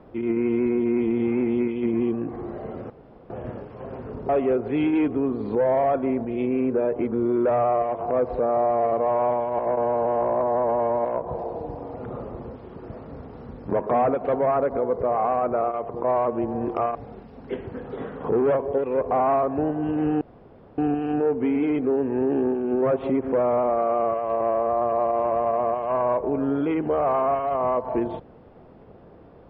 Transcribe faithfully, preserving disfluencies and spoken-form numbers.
يزيد الظالمين إلا خسارا. وقال تبارك وتعالى قام هو قرآن مبين وشفاء لما في